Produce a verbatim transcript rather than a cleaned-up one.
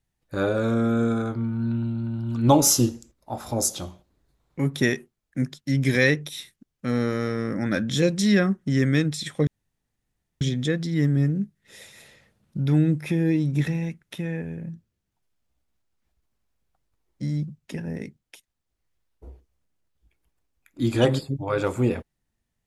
Euh, Nancy, en France, tiens. Ok. Donc Y. Euh, on a déjà dit, hein, Yémen, si je crois que j'ai déjà dit Yémen. Donc euh, Y. euh, Y. Y. Ouais, j'avoue, il y a